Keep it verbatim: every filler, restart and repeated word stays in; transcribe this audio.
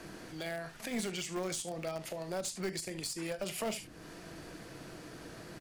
there. Things are just really slowing down for him. That's the biggest thing you see. As a freshman,